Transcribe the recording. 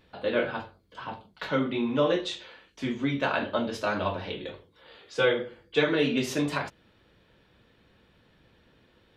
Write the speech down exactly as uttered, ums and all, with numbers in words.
They don't have, have coding knowledge to read that and understand our behavior. So generally your syntax